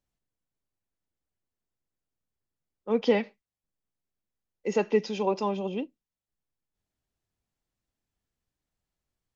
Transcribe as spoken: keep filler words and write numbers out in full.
Ok. Et ça te plaît toujours autant aujourd'hui?